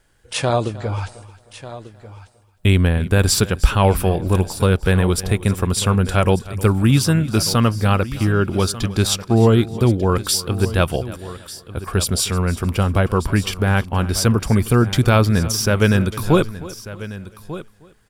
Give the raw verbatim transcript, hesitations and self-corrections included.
Child of God. Child of God. Amen. That is such a powerful little clip, and it was taken from a sermon titled, "The Reason the Son of God Appeared Was to Destroy the Works of the Devil," a Christmas sermon from John Piper preached back on December twenty-third, two thousand seven, and the clip